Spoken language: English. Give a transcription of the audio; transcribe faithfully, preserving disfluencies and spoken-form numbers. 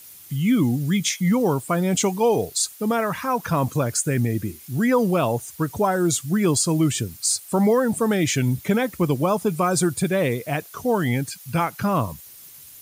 you reach your financial goals, no matter how complex they may be. Real wealth requires real solutions. For more information, connect with a wealth advisor today at Corient dot com.